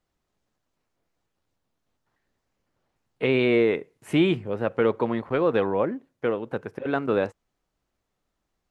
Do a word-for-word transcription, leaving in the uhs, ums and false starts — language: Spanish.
Eh, sí, o sea, pero como en juego de rol, pero puta, te estoy hablando de